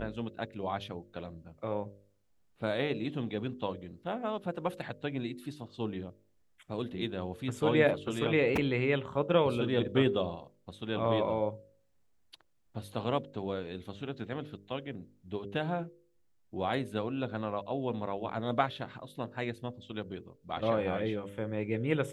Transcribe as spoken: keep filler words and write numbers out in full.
منظومه اكل وعشاء والكلام ده. اه فايه لقيتهم جايبين طاجن، فبفتح الطاجن لقيت فيه فاصوليا، فقلت ايه ده، هو في طاجن فاصوليا فاصوليا فاصوليا ايه اللي هي الخضراء ولا فاصوليا البيضة؟ البيضة فاصوليا اه البيضة اه فاستغربت هو الفاصوليا بتتعمل في الطاجن، دقتها وعايز اقول لك انا رو- اول ما روح انا بعشق اصلا حاجه اسمها فاصوليا بيضة، اه يا بعشقها ايوه عايش. فاهم، هي جميلة